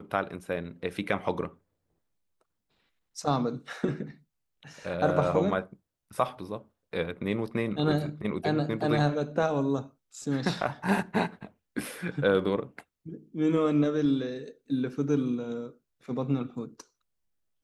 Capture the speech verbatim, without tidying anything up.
بتاع الإنسان آه، فيه كام حجرة؟ صعب. أربع آه، حجر. هما صح بالظبط، آه، اتنين واتنين أنا اتنين اتنين واتنين أنا أنا بيضين. هبتها والله، بس ماشي. آه، دورك. مين هو النبي اللي, اللي فضل في بطن الحوت؟